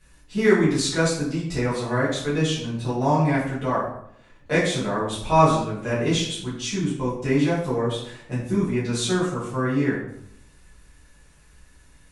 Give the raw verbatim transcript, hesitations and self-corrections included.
Here we discuss the details of our expedition until long after dark. Exodar was positive that Ishus would choose both Dejah Thoris and Thuvia to serve her for a year.